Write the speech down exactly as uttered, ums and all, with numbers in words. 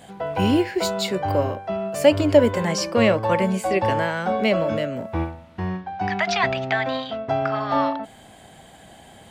ビーフシチューか。最近食べてないし、今夜はこれにするかな。メモメモ。形は適当にこう